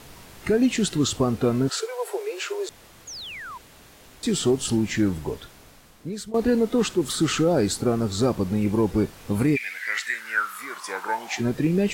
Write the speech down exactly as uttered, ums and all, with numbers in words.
Количество спонтанных срывов уменьшилось до пятисот случаев в год. Несмотря на то, что в США и странах Западной Европы время нахождения в вирте ограничено тремя